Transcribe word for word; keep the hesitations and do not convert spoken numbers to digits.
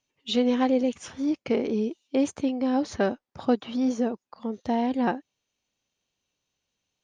General Electric et Westinghouse produisent quant à elles